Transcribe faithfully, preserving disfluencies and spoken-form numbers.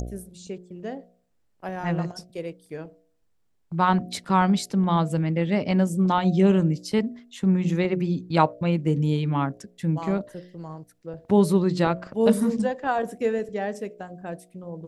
bir şekilde Evet. ayarlamak gerekiyor. Ben çıkarmıştım malzemeleri. En azından yarın için şu mücveri bir yapmayı deneyeyim artık. Çünkü Mantıklı mantıklı. bozulacak. Bozulacak artık, evet, gerçekten kaç gün oldu